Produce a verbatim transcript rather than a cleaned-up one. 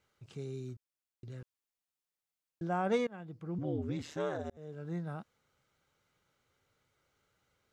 che l'arena di Promovis, mm-hmm. eh, l'arena